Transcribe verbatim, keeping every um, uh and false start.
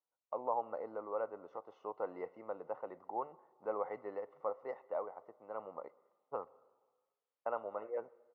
اللهم الا الولد اللي شاط الشوطه اليتيمه اللي دخلت جون، ده الوحيد اللي فرحت قوي، حسيت ان انا مميز انا مميز